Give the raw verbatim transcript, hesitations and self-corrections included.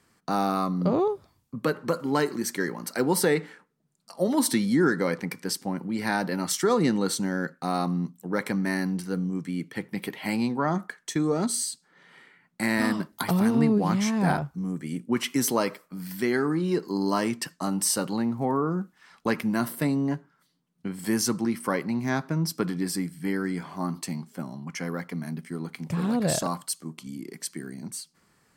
Um, oh. But but lightly scary ones. I will say, almost a year ago, I think at this point, we had an Australian listener um, recommend the movie Picnic at Hanging Rock to us. And I finally oh, watched yeah. that movie, which is like very light, unsettling horror. Like nothing visibly frightening happens, but it is a very haunting film, which I recommend if you're looking for Got like it. a soft, spooky experience.